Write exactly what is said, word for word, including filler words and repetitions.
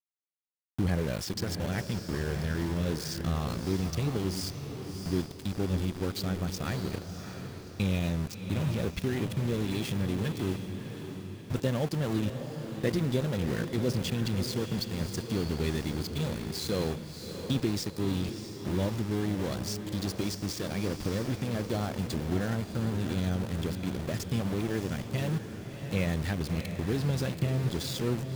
who had a successful acting career, and there he was uh, waiting tables with people that he'd worked side by side with. And, you know, he had a period of humiliation that he went through, but then ultimately, that didn't get him anywhere. It wasn't changing his circumstance to feel the way that he was feeling. So he basically loved where he was. He just basically said, I gotta put everything I've got into where I currently am and just be the best damn waiter that I can and have as much charisma as I can, just serve